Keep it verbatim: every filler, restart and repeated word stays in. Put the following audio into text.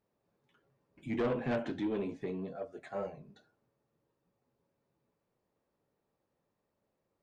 You don't have to do anything of the kind.